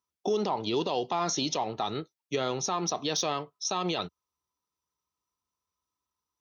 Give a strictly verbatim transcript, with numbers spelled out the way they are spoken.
觀塘繞道巴士撞躉，釀三十一傷，三人